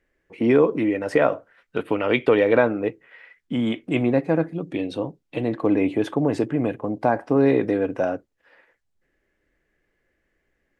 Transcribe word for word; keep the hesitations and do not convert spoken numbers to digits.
cogido y bien aseado. Entonces fue una victoria grande. Y, y mira que ahora que lo pienso, en el colegio es como ese primer contacto de, de verdad